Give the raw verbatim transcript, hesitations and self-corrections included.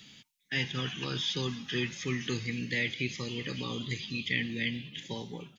I thought was so dreadful to him that he forgot about the heat and went forward.